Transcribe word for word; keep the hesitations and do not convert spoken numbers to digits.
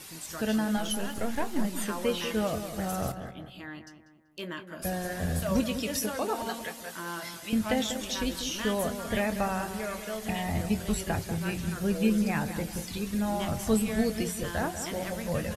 Сторона нашої програми – це те, що будь-який психолог, наприклад, він теж вчить, що треба відпускати, вивільняти, потрібно позбутися да, свого болю.